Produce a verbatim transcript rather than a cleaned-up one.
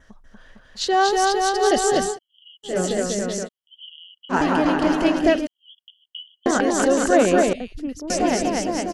Just, just listen. Just, I can think that not so great.